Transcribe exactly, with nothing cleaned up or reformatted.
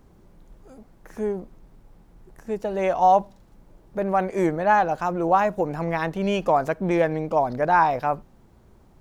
คือคือจะเลย์ออฟเป็นวันอื่นไม่ได้หรอครับหรือว่าให้ผมทำงานที่นี่ก่อนสักเดือนนึงก่อนก็ได้ครับ